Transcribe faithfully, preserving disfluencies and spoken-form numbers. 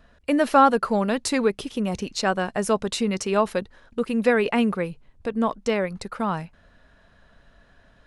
In the farther corner, two were kicking at each other as opportunity offered, looking very angry, but not daring to cry.